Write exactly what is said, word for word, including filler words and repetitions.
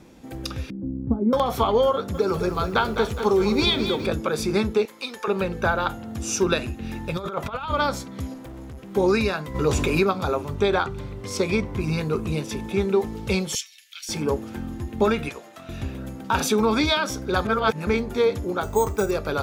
Falló a favor de los demandantes, prohibiendo que el presidente implementara su ley. En otras palabras, podían los que iban a la frontera seguir pidiendo y insistiendo en su asilo político. Hace unos días, la nuevamente una corte de apelación